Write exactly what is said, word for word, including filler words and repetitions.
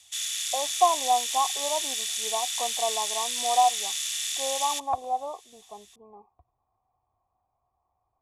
Esta alianza era dirigida contra la Gran Moravia, que era un aliado bizantino.